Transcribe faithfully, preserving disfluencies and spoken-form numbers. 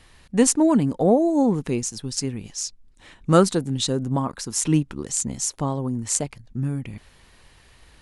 This morning all the faces were serious. Most of them showed the marks of sleeplessness following the second murder.